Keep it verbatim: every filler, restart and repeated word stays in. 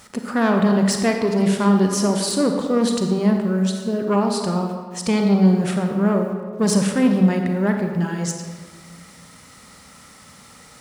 The crowd unexpectedly found itself so close to the emperors that Rostov, standing in the front row, was afraid he might be recognized.